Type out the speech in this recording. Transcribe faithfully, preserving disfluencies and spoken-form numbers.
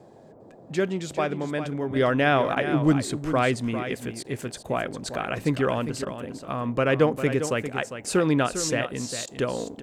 Judging just by the momentum where we are now, I, it wouldn't surprise me if it's if it's a quiet one, Scott. I think you're onto something. Um, but I don't think it's like I, certainly not set in stone.